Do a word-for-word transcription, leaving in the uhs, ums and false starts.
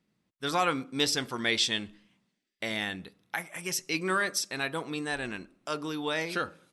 there's a lot of misinformation and I, I guess ignorance, and I don't mean that in an ugly way. Sure.